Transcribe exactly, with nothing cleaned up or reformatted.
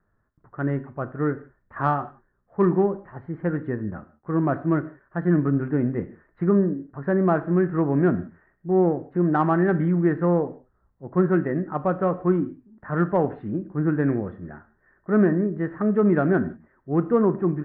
북한의 아파트를 다 홀고 다시 새로 지어야 된다. 그런 말씀을 하시는 분들도 있는데, 지금 박사님 말씀을 들어보면 뭐 지금 남한이나 미국에서 건설된 아파트와 거의 다를 바 없이 건설되는 것 같습니다. 그러면 이제 상점이라면 어떤 업종들